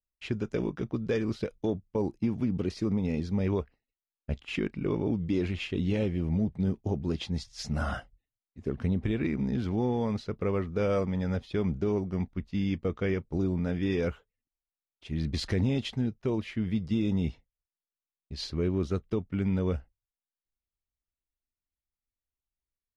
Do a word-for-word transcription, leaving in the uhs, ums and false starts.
еще до того, как ударился об пол и выбросил меня из моего отчетливого убежища яви в мутную облачность сна. И только непрерывный звон сопровождал меня на всем долгом пути, пока я плыл наверх, через бесконечную толщу видений из своего затопленного